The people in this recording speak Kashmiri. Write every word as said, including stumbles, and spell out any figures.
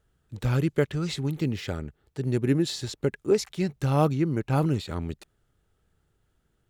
دارِ پیٹھ ٲسۍ وُنہِ تہِ نشان، تہٕ نیبرِمس حصس پیٹھ ٲسۍ کینٛہہ داغ یم مٹاونہٕ ٲسۍ آمٕتۍ۔